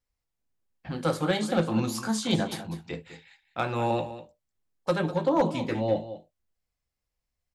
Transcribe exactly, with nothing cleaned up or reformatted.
ただそれにしてもやっぱ難しいなと思って。あの、例えば言葉を聞いても、